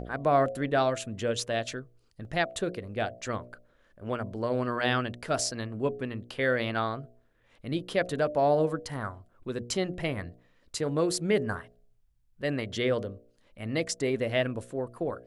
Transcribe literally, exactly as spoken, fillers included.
I borrowed three dollars from Judge Thatcher, and Pap took it and got drunk, and went a-blowing around and cussing and whooping and carrying on, and he kept it up all over town with a tin pan till most midnight. Then they jailed him, and next day they had him before court.